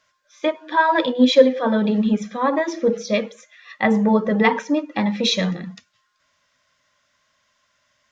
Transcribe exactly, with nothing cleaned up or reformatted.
Seppala initially followed in his father's footsteps as both a blacksmith and a fisherman.